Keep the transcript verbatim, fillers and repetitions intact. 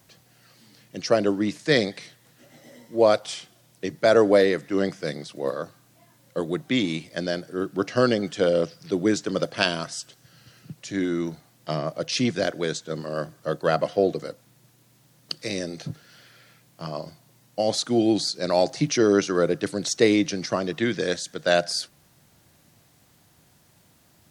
and trying to rethink what a better way of doing things were or would be, and then re- returning to the wisdom of the past to uh, achieve that wisdom or, or grab a hold of it. And uh, all schools and all teachers are at a different stage in trying to do this, but that's